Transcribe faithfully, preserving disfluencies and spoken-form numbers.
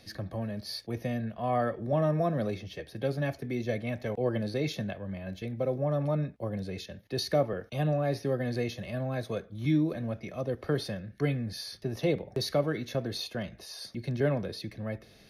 these components within our one-on-one relationships. It doesn't have to be a gigantic organization that we're managing, but a one-on-one organization. Discover, analyze the organization, analyze what you and what the other person brings to the table. Discover each other's strengths. You can journal this, you can write